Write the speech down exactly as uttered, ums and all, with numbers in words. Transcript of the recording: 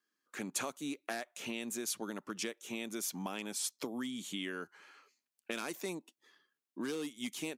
Kentucky at Kansas. We're going to project Kansas minus three here. And I think really you can't